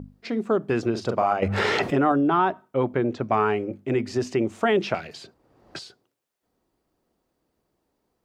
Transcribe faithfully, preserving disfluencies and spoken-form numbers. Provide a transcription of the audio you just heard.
searching for a business to buy and are not open to buying an existing franchise.